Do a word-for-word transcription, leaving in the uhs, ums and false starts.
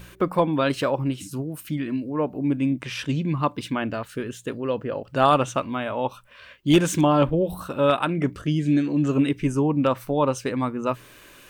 bekommen, weil ich ja auch nicht so viel im Urlaub unbedingt geschrieben habe. Ich meine, dafür ist der Urlaub ja auch da. Das hat man ja auch jedes Mal hoch äh, angepriesen in unseren Episoden davor, dass wir immer gesagt